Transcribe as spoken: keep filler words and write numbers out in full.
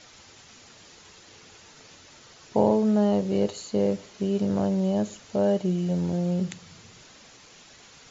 полная версия фильма неоспоримый